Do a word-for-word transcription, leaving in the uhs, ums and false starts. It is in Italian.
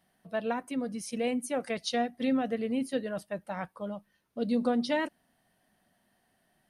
Per l'attimo di silenzio che c'è prima dell'inizio di uno spettacolo o di un concerto.